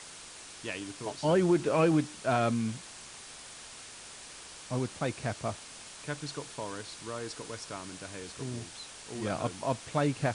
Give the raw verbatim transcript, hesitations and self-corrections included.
Yeah, you'd have thought so. I would, I would, um, I would play Kepa. Kepa's got Forest, Raya's got West Ham, and De Gea's got Wolves. All yeah, I'd, I'd play Kepa